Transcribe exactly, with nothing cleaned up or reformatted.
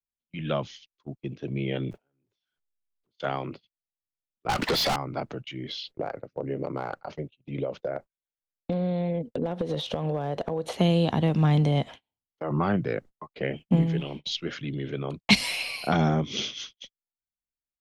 you love talking to me and sound, like the sound I produce, like the volume I'm at. I think you do love that. Mm, love is a strong word. I would say I don't mind it. Don't mind it. Okay, mm. moving on. Swiftly moving on. um,